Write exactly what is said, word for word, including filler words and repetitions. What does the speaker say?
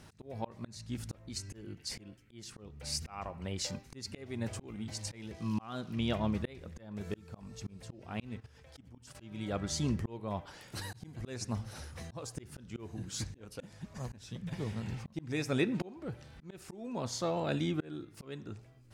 store hold, men skifter i stedet til Israel Startup Nation. Det skal vi naturligvis tale meget mere om i dag, og dermed velkommen til mine to egne kibbutz-frivillige appelsinplukkere, Kim Plesner og Stefan Djurhus. Kim Plesner lidt en bombe med Froome, og så alligevel forventet.